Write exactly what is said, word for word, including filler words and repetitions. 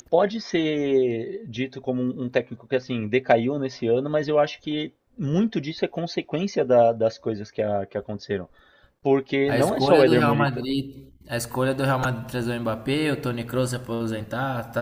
pode ser dito como um, um técnico que assim decaiu nesse ano, mas eu acho que muito disso é consequência da- das coisas que, a- que aconteceram. Porque A não é só o escolha do Éder Real Militão. Madrid, a escolha do Real Madrid trazer o Mbappé, o Toni Kroos se aposentar, tá